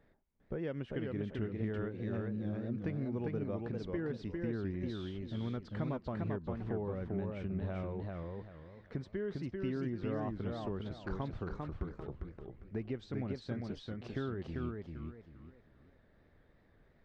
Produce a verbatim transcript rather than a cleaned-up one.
But yeah, I'm just going to get into it here. And, uh, I'm thinking a little bit about conspiracy theories. And when that's come up on here before, I've mentioned how conspiracy theories are often a source of comfort for people. They give someone a sense of security.